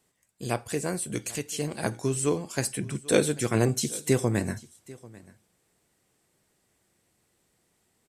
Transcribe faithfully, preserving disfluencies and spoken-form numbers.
La présence de chrétiens à Gozo reste douteuse durant l'Antiquité romaine.